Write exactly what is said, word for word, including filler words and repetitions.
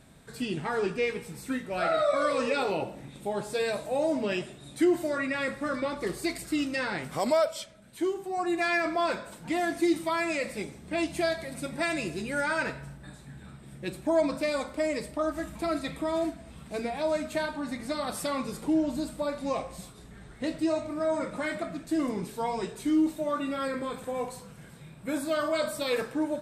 Harley Davidson Street Glide in pearl yellow for sale only. two forty-nine per month or sixteen nine. How much? two forty-nine a month. Guaranteed financing. Paycheck and some pennies and you're on it. It's pearl metallic paint. It's perfect. Tons of chrome. And the L A Choppers exhaust sounds as cool as this bike looks. Hit the open road and crank up the tunes for only two forty-nine a month, folks. Visit our website, approval